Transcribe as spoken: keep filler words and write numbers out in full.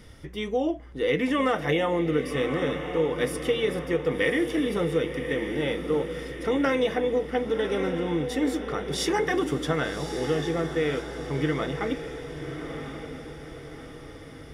뛰고 이제 애리조나 다이아몬드백스에는 또 에스케이에서 뛰었던 메릴 켈리 선수가 있기 때문에 또 상당히 한국 팬들에게는 좀 친숙한, 또 시간대도 좋잖아요. 오전 시간대 경기를 많이 하기